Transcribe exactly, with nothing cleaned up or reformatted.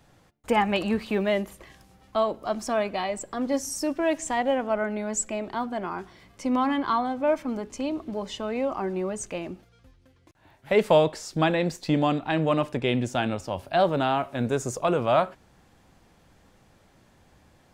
Damn it, you humans. Oh, I'm sorry guys. I'm just super excited about our newest game, Elvenar. Timon and Oliver from the team will show you our newest game. Hey folks, my name's Timon. I'm one of the game designers of Elvenar, and this is Oliver.